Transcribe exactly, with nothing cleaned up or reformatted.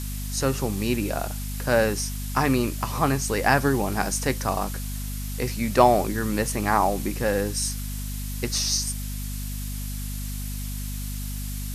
social media, because, I mean, honestly, everyone has TikTok. If you don't, you're missing out, because it's